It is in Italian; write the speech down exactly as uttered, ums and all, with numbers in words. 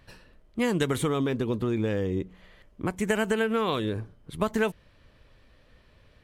Niente personalmente contro di lei, ma ti darà delle noie. Sbatti la